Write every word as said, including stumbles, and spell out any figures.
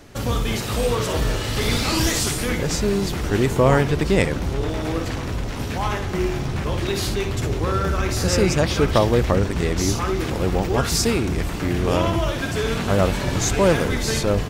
This is pretty far into the game. This is actually probably a part of the game you probably won't want to see if you uh, are not a fan of spoilers, so